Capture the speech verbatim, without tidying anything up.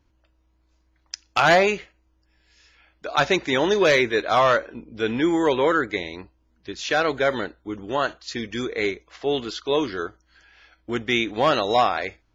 I I think the only way that our the New World Order gang, that shadow government would want to do a full disclosure would be, one, a lie,